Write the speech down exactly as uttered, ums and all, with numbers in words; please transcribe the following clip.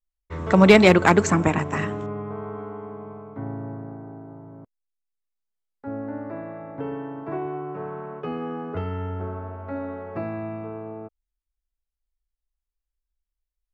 Kemudian diaduk-aduk sampai rata.